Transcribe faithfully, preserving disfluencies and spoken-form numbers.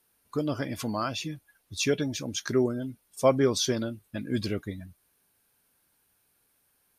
Kundige ynformaasje, betsjuttingsomskriuwingen, foarbyldssinnen en útdrukkingen.